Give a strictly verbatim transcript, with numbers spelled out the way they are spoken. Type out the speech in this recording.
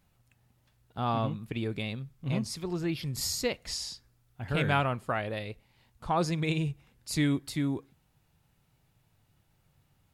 um, mm-hmm. video game, mm-hmm. and Civilization six I heard. came out on Friday, causing me to to